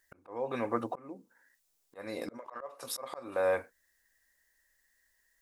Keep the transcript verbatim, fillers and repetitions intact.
الطواجن وبرده كله، يعني لمّا جرّبت بصراحة ال